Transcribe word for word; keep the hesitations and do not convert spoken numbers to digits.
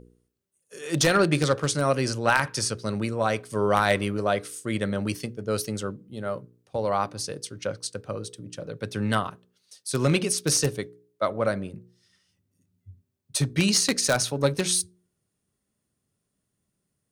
generally because our personalities lack discipline, we like variety, we like freedom, and we think that those things are, you know, polar opposites or juxtaposed to each other, but they're not. So let me get specific about what I mean. To be successful, like there's,